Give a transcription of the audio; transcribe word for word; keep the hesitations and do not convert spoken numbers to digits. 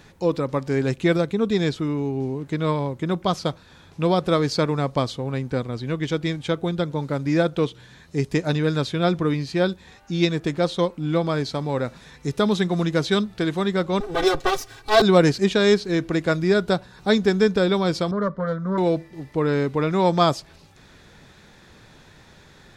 otra parte de la izquierda que no tiene su que no que no pasa no va a atravesar una PASO, una interna, sino que ya tienen, ya cuentan con candidatos este, a nivel nacional, provincial y en este caso Loma de Zamora. Estamos en comunicación telefónica con María Paz Álvarez. Ella es eh, precandidata a intendenta de Loma de Zamora por el nuevo por, eh, por el nuevo M A S.